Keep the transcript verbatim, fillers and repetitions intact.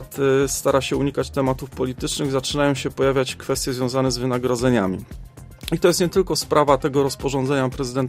stara się unikać tematów politycznych, zaczynają się pojawiać kwestie związane z wynagrodzeniami. I to jest nie tylko sprawa tego rozporządzenia prezydenta